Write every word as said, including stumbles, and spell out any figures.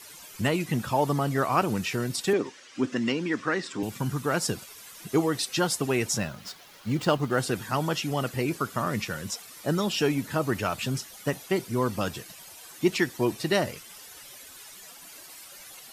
Now you can call them on your auto insurance too with the Name Your Price tool from Progressive. It works just the way it sounds. You tell Progressive how much you want to pay for car insurance, and they'll show you coverage options that fit your budget. Get your quote today.